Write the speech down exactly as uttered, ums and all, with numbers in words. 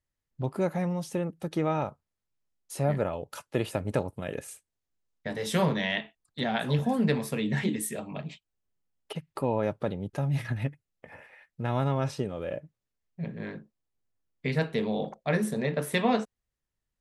僕が買い物してる時は、背うん。い脂を買ってる人は見たことないです。や、でしょうね。いや、日そうです。本でもそれいないですよ、あんまり。結構やっぱり見た目がね、生々しいので、うんうん。え、だってもう、あれですよね。だって背ば